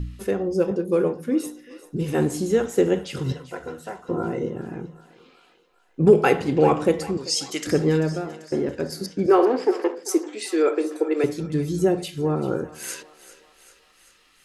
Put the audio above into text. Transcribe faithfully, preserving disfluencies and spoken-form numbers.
faire onze heures de vol en plus. Mais vingt-six heures, c'est vrai que tu reviens pas comme ça, quoi. Et, euh, Bon, et puis bon, après tout, si t'es très bien là-bas, il n'y a pas de souci. Non, non, c'est plus euh, une problématique de visa, tu vois. euh,